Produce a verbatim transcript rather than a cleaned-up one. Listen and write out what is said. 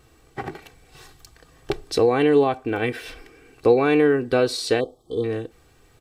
It's a liner lock knife. The liner does set in it.